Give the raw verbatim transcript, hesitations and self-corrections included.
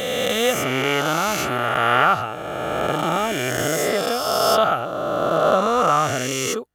वेदनाशीलायाः प्रधानेषु तमोदाहरणेषु